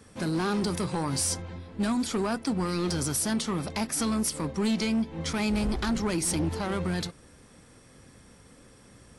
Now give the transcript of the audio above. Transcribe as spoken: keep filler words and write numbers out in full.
The land of the horse, known throughout the world as a centre of excellence for breeding, training and racing thoroughbred